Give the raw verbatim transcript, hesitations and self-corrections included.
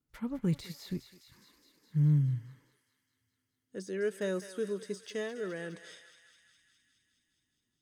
Probably too sweet. Hmm. Aziraphale swiveled his chair around.